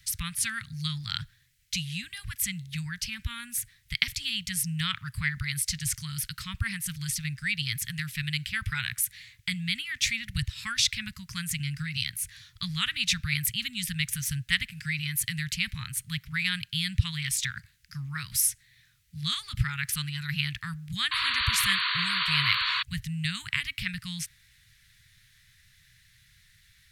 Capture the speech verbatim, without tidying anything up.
Sponsor Lola. Do you know what's in your tampons? The F D A does not require brands to disclose a comprehensive list of ingredients in their feminine care products, and many are treated with harsh chemical cleansing ingredients. A lot of major brands even use a mix of synthetic ingredients in their tampons, like rayon and polyester. Gross. Lola products, on the other hand, are one hundred percent organic, with no added chemicals,